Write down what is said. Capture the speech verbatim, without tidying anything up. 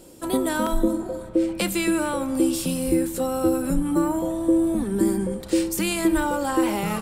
wanna know if you're only here for a moment, seeing all I have.